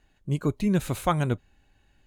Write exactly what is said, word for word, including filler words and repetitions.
nicotinevervangende